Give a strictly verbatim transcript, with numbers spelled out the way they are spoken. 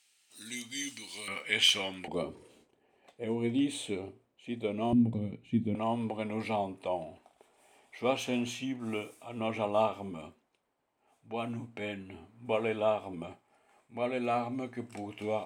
Lugubre et sombre. Eurydice, si de nombre, si de nombre nous entend, sois sensible à nos alarmes. Bois nos peines, bois les larmes, bois les larmes que pour toi